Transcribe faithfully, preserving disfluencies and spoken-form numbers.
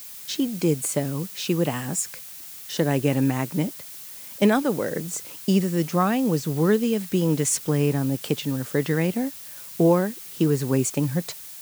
she did so, she would ask, "Should I get a magnet?" In other words, either the drawing was worthy of being displayed on the kitchen refrigerator, or he was wasting her time.